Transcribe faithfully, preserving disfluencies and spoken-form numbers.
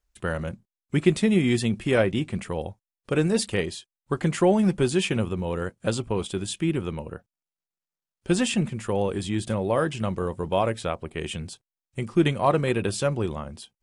experiment, we continue using P I D control, but in this case, we're controlling the position of the motor as opposed to the speed of the motor. Position control is used in a large number of robotics applications, including automated assembly lines.